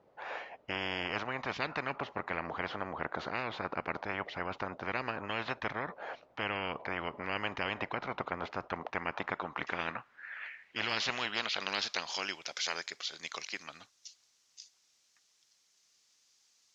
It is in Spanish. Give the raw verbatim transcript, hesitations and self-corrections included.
Eh, es muy interesante, ¿no? Pues porque la mujer es una mujer casada, o sea, aparte de ello, pues hay bastante drama. No es de terror, pero te digo, nuevamente A veinticuatro tocando esta tem- temática complicada, ¿no? Y lo hace muy bien, o sea, no lo hace tan Hollywood, a pesar de que pues es Nicole Kidman, ¿no?